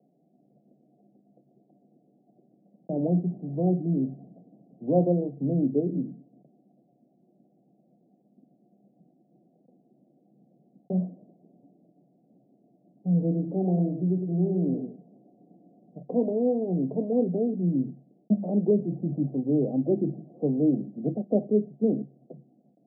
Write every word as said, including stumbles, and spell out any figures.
I want you to provide me rubber of many babies. Oh, baby, come on, give it to me. Come on, come on, baby. I'm going to shoot you for real. I'm going to shoot you for real. Get that stuff first, please.